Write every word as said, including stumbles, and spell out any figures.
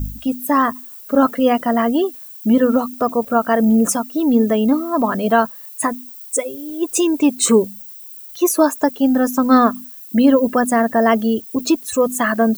चिकित्सा प्रक्रियाका लागि मेरो रक्तको प्रकार मिल्छ कि मिल्दैन भनेर साँच्चै चिन्तित छु। के स्वास्थ्य केन्द्रसँग मेरो उपचारका लागि उचित स्रोत साधन